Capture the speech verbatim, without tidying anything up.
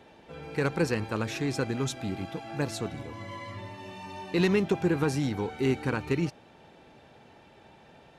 che rappresenta l'ascesa dello spirito verso Dio. Elemento pervasivo e caratteristico